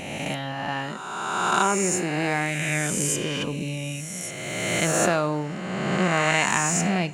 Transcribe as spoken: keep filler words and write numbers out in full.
and obviously we are inherently spiritual beings. And so, you know, when I ask my